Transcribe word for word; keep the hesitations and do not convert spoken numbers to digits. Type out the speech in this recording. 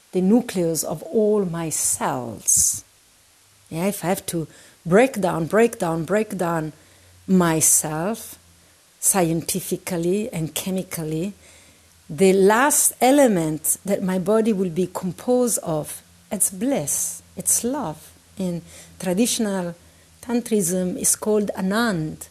the nucleus of all my cells. Yeah, if I have to break down, break down, break down myself scientifically and chemically, the last element that my body will be composed of, it's bliss, it's love. In traditional Tantrism, it's called Anand.